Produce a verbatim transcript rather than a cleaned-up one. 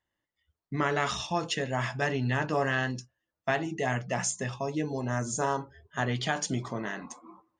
ملخها که رهبری ندارند ولی در دسته‌های منظم حرکت می‌کنند